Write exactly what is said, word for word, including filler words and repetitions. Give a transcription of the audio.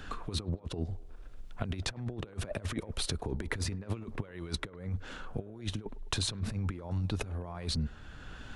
was a waddle, and he tumbled over every obstacle because he never looked where he was going, always looked to something beyond the horizon.